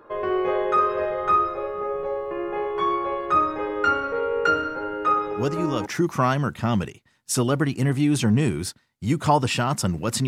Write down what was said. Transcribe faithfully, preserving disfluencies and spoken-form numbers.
Whether you love true crime or comedy, celebrity interviews or news, you call the shots on what's in